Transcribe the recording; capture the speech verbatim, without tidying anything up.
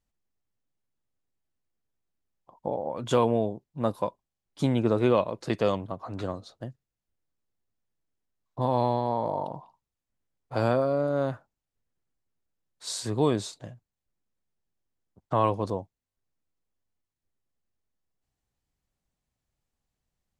ああ、じゃあもう、なんか、筋肉だけがついたような感じなんですね。ああ、ええ、すごいですね。なるほど。